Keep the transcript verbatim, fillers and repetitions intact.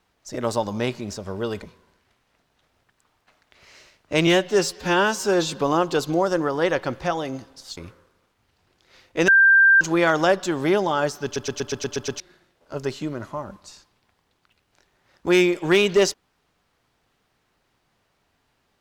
See, it has all the makings of a really good. And yet this passage, beloved, does more than relate a compelling story. In this passage, we are led to realize the ch- ch- ch- ch- ch- of the human heart. We read this